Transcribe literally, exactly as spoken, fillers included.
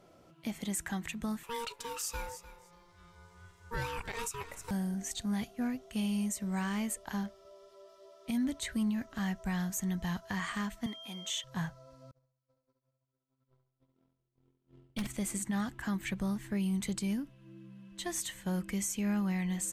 If it is comfortable for you to do so, we'll have eyes closed. Let your gaze rise up in between your eyebrows and about a half an inch up. If this is not comfortable for you to do, just focus your awareness